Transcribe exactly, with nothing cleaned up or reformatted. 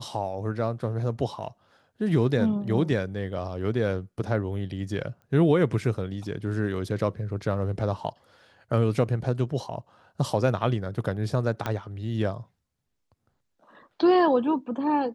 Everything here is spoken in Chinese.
好，或者这样转变的不好，就有点有嗯点那个啊，有点不太容易理解。其实我也不是很理解，就是有一些照片说这张照片拍的好，然后有的照片拍的就不好，那好在哪里呢？就感觉像在打哑谜一样。对，我就不太